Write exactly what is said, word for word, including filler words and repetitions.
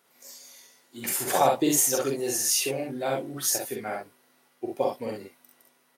Il faut frapper ces organisations là où ça fait mal, au porte-monnaie.